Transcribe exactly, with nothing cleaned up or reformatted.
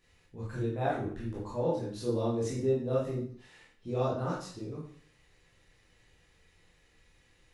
What could it matter what people called him, so long as he did nothing he ought not to do?